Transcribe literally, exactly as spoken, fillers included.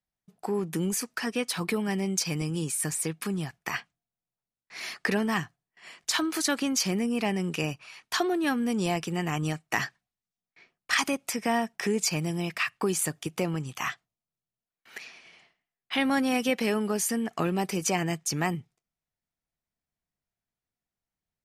쉽고 능숙하게 적용하는 재능이 있었을 뿐이었다. 그러나 천부적인 재능이라는 게 터무니없는 이야기는 아니었다. 파데트가 그 재능을 갖고 있었기 때문이다. 할머니에게 배운 것은 얼마 되지 않았지만